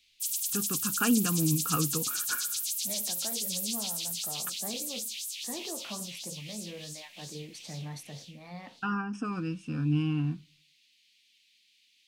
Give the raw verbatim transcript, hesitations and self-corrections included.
ちょっと高いんだもん買うとね、高いでも今はなんか材料材料買うにしてもね、いろいろ値上がりしちゃいましたしね。ああ、そうですよね。